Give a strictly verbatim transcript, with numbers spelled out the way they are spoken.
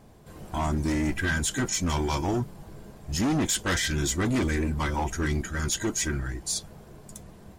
On the transcriptional level, gene expression is regulated by altering transcription rates.